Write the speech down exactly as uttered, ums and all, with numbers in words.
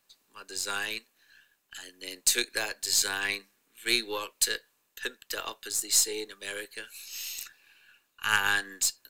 my design, and then took that design, reworked it, pimped it up, as they say in America, and